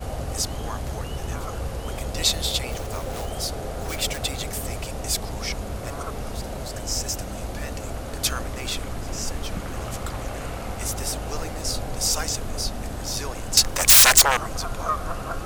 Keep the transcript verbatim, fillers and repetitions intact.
is more important than ever. When conditions change without notice, quick strategic thinking is crucial, and when obstacles consistently impending, determination is essential in overcoming them. It's this willingness, decisiveness, and resilience that sets our brains apart.